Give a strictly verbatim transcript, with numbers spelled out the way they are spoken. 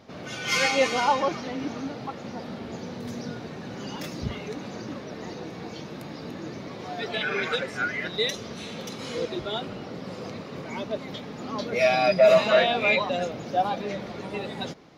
Ya, dalam